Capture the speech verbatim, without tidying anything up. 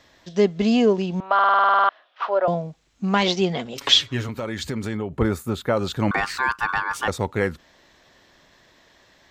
de abril e maio foram mais dinâmicos. E a juntar isto temos ainda o preço das casas que não é só crédito.